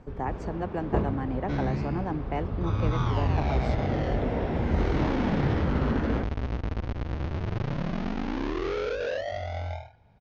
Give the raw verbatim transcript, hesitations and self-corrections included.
S'han de plantar de manera que la zona d'empelt no quedi coberta pel sòl.